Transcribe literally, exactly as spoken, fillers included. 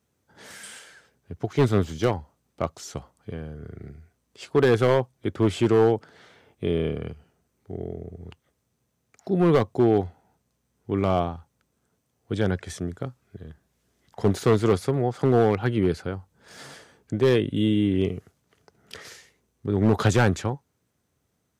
복싱 선수죠. 박서. 예, 시골에서 도시로 예, 뭐 꿈을 갖고 올라오지 않았겠습니까? 네. 권투 선수로서 뭐 성공을 하기 위해서요. 근데 이 뭐 녹록하지 않죠.